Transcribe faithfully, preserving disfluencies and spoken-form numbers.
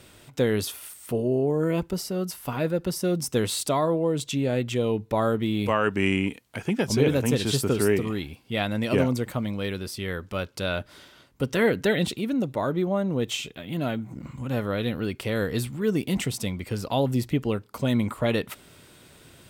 There's four episodes, five episodes. There's Star Wars, G I. Joe, Barbie. Barbie. I think that's well, maybe it. Maybe that's it. It's just, just those three. three. Yeah, and then the other yeah. ones are coming later this year. But uh, but they're they're int- even the Barbie one, which you know, I, whatever, I didn't really care, is really interesting because all of these people are claiming credit